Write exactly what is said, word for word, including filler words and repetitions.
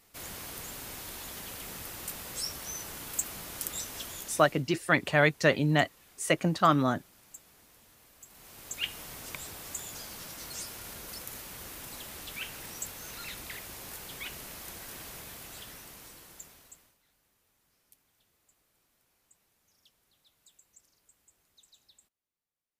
It's like a different character in that second timeline.